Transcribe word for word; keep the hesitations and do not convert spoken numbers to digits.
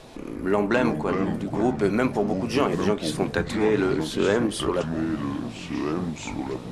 l'emblème quoi, du groupe, et même pour beaucoup de gens. Il y a des gens qui se font tatouer le, ce M sur la...